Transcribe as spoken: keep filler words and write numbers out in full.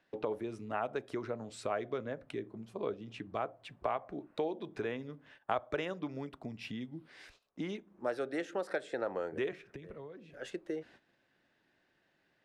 Talvez nada que eu já não saiba, né? Porque, como tu falou, a gente bate papo todo o treino, aprendo muito contigo e... Mas eu deixo umas cartinhas na manga. Deixa? Tem pra hoje? Acho que tem.